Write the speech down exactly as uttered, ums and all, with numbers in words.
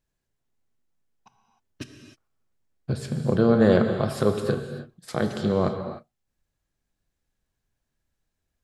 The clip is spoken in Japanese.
確かに。俺はね、朝起きたら、最近は